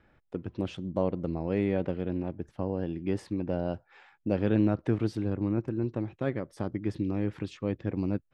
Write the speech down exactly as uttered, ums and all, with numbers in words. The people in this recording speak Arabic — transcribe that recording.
بتنشط الدورة الدموية، ده غير انها بتفوق الجسم، ده ده غير انها بتفرز الهرمونات اللي انت محتاجها، بتساعد الجسم ان هو يفرز شوية هرمونات